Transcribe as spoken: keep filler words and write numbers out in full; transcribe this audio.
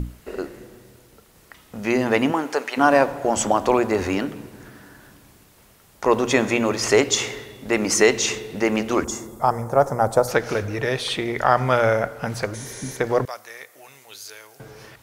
venim în întâmpinarea consumatorului de vin, producem vinuri seci, demiseci, demidulci. Am intrat în această clădire și am înțeles, este vorba de un muzeu